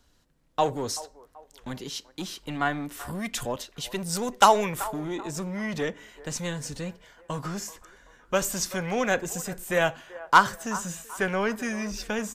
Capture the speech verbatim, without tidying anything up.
August. Und ich, ich in meinem Frühtrott, ich bin so down früh, so müde, dass ich mir dann so denke, August, was ist das für ein Monat? Ist es jetzt der achte, ist es der neunte? Ich weiß